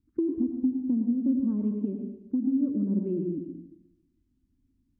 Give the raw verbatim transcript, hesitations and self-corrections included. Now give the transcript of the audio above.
ശ്രീഭക്തി സംഗീതധാരയ്ക്ക് പുതിയ ഉണർവേകി.